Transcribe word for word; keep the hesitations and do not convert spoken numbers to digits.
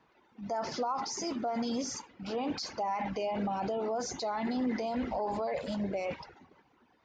The Flopsy Bunnies dreamt that their mother was turning them over in bed.